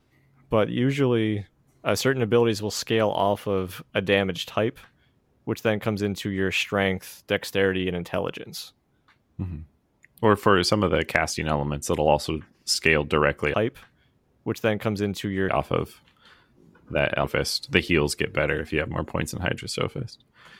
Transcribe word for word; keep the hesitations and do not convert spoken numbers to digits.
but usually uh, certain abilities will scale off of a damage type, which then comes into your strength, dexterity, and intelligence. Mm-hmm. Or for some of the casting elements, it'll also scale directly type, which then comes into your off of that Sophist. The heals get better if you have more points in Hydra Sophist.